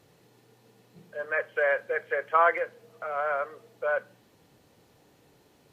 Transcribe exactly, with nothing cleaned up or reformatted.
and that's our, that's our target. Um, but